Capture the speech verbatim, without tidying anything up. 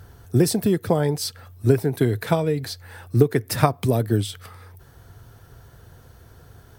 Listen to your clients, listen to your colleagues, look at top bloggers.